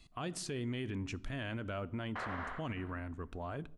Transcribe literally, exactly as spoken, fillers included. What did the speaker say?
I'd say made in Japan about nineteen twenty, Rand replied.